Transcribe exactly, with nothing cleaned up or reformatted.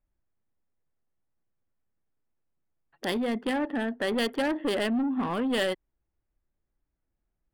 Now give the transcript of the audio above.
Tại da chết hả? Tại da chết thì em muốn hỏi về